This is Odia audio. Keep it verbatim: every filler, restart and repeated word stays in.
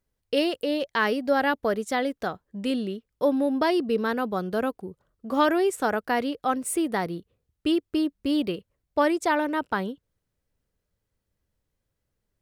ଏ ଏ ଆଇ ଦ୍ୱାରା ପରିଚାଳିତ ଦିଲ୍ଲୀ ଓ ମୁମ୍ବାଇ ବିମାନ ବନ୍ଦରକୁ ଘରୋଇ ସରକାରୀ ଅଂଶୀଦାରୀ ପି ପି ପି ରେ ପରିଚାଳନା ପାଇଁ